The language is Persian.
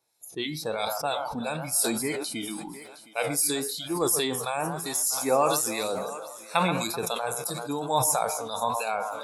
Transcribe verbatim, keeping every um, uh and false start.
سیش رفتم کولم بیست و یک کیلو بود و بیست و یک کیلو واسه من بسیار زیاده. همین بود که تا نزدیک دو ماه سرسونه هام درد